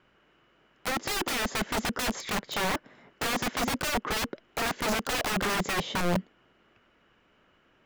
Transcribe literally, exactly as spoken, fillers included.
Inside there is a physical structure, there is a physical group, and a physical organization.